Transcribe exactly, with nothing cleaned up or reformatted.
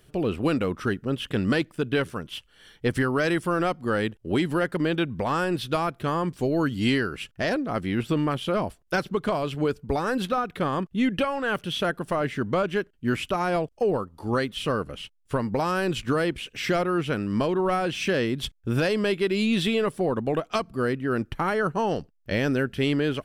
as window treatments can make the difference. If you're ready for an upgrade, we've recommended Blinds dot com for years, and I've used them myself. That's because with Blinds dot com, you don't have to sacrifice your budget, your style, or great service. From blinds, drapes, shutters, and motorized shades, they make it easy and affordable to upgrade your entire home. And their team is